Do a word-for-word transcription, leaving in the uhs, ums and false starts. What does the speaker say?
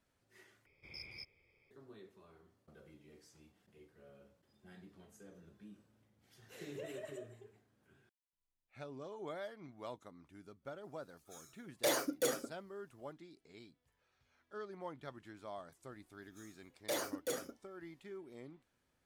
From Wave Farm. W G X C, Acra, ninety point seven, The Beat. Hello and welcome to the better weather for Tuesday, December twenty-eighth. Early morning temperatures are thirty-three degrees in Canada, thirty-two in